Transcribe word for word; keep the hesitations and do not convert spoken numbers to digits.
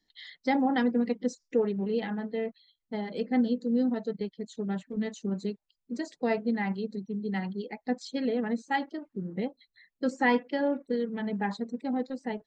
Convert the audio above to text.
যেমন আমি তোমাকে একটা স্টোরি বলি আমাদের আহ, এখানেই তুমিও হয়তো দেখেছো বা শুনেছো যে জাস্ট কয়েকদিন আগে, দুই তিন দিন আগে একটা ছেলে মানে সাইকেল কিনবে। তো সাইকেল মানে বাসা থেকে হয়তো